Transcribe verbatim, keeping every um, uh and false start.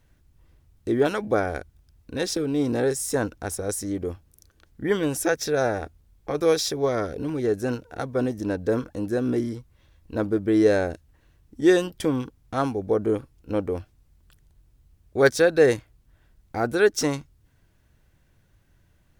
Ewia no bɔ a na hyew no nyinara sian asase yi do. Wim nsakyere a ɔdɔ hyew a no mu yɛ dzen aba no gyina dɛm ndzɛmba yi na bebree a yentum ambobɔ do no do. Wɔkyerɛ dɛ adze rekye